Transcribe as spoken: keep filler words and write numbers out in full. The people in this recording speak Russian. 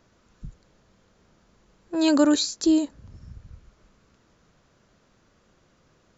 не грусти